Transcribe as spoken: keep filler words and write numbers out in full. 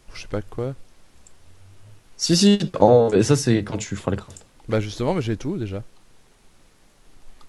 Je sais pas quoi. Si, si, en... et ça c'est quand tu feras les crafts. Bah justement, mais j'ai tout déjà.